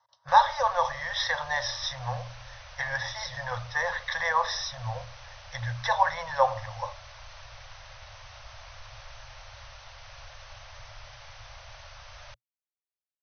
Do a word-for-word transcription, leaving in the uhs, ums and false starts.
Marie-Honorius Ernest Simon est le fils du notaire Cléos Simon et de Caroline Langlois.